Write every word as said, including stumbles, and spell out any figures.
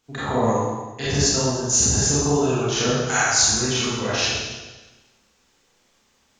Coral. It is known in statistical literature as ridge regression.